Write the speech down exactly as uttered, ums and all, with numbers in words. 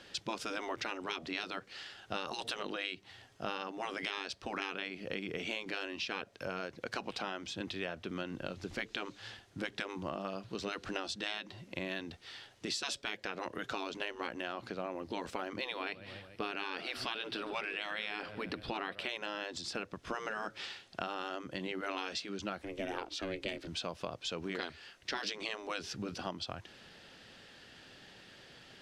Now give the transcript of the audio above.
Both of them were trying to rob the other. Uh, ultimately, uh, one of the guys pulled out a, a, a handgun and shot uh, a couple times into the abdomen of the victim. Victim uh, was later pronounced dead, and the suspect, I don't recall his name right now because I don't want to glorify him anyway, but uh, he fled into the wooded area. We deployed our canines and set up a perimeter, um, and he realized he was not going to get out, so he gave himself up. So we okay. are charging him with, with homicide.